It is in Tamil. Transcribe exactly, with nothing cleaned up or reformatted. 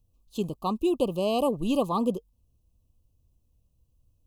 இந்த கம்ப்யூட்டர் வேற உயிரை வாங்குது.